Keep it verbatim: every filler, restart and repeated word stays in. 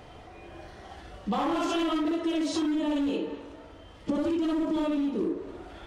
বাবা সাহেব আম্বেদকরের সামনে দাঁড়িয়ে প্রতিজ্ঞাপত্র লিখিত